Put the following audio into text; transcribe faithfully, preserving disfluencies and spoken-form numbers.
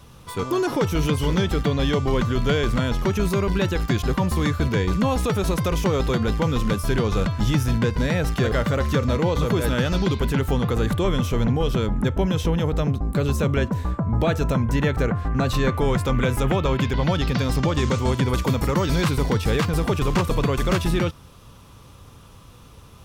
Ну не хочу вже дзвонити, ото найобувати людей, знаєш. Хочу заробляти як ти, шляхом своїх ідей. Ну а з офіса старшою той, блядь, помниш, блядь, Сережа? Їздить, блядь, на ескі, така характерна рожа. Хуй знає, я не буду по телефону казати, хто він, що він може. Я пам'ятаю, що у нього там, кажеться, блядь, батя там, директор, наче якогось там, блядь, завода, одіти по моді, кінти на свободі, їбе твого діда в очку на природі, ну якщо захоче. А як не захоче, то просто по дроті. Короче, Сереж...